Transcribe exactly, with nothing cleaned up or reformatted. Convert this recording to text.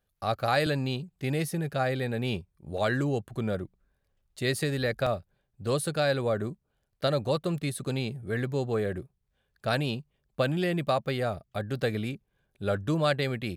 ఆ కాయలన్నీ తినేసిన కాయలేనని వాళ్ళూ ఒప్పుకున్నారు. చేసేదిలేక దోసకాయలవాడు తన గోతం తీసుకుని వెళ్ళిపోబోయాడు. కాని పనిలేని పాపయ్య అడ్డు తగిలి లడ్డూ మాటేమిటి?